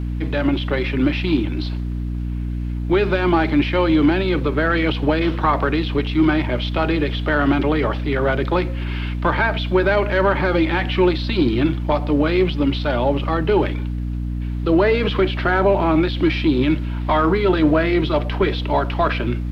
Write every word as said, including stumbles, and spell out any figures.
demonstration machines. With them, I can show you many of the various wave properties which you may have studied experimentally or theoretically, perhaps without ever having actually seen what the waves themselves are doing. The waves which travel on this machine are really waves of twist or torsion